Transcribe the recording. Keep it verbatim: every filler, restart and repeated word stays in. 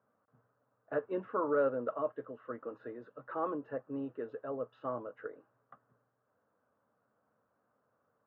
At infrared and optical frequencies, a common technique is ellipsometry.